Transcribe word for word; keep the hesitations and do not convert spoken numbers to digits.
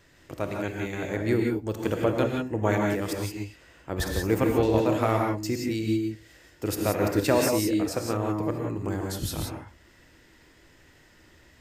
pertandingannya M U buat ke depan kan lumayan chaos nih. Habis ketemu Liverpool, Tottenham, City, terus ntar itu Chelsea, Arsenal, itu kan lumayan susah.